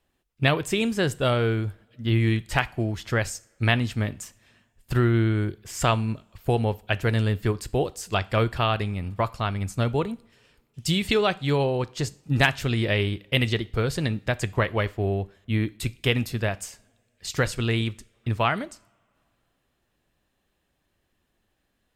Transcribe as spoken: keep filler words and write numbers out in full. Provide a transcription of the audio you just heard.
Now, it seems as though you tackle stress management through some form of adrenaline-filled sports like go-karting and rock climbing and snowboarding. Do you feel like you're just naturally a energetic person and that's a great way for you to get into that stress-relieved environment?